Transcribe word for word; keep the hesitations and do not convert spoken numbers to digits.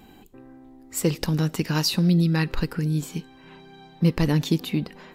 C'est le temps d'intégration minimale préconisé. Mais pas d'inquiétude,